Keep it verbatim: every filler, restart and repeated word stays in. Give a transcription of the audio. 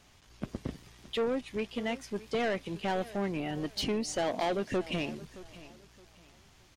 George reconnects with Derek in California and the two sell all the cocaine.